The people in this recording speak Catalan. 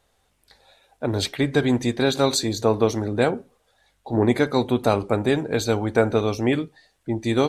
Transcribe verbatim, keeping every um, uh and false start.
En escrit de vint-i-tres del sis del dos mil deu, comunica que el total pendent és de vuitanta-dos mil vint-i-dos